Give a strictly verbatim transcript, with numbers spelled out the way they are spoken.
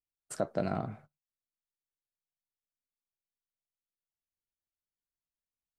使ったな。